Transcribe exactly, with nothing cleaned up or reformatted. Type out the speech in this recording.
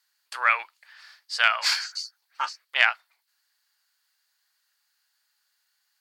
throat. So, yeah.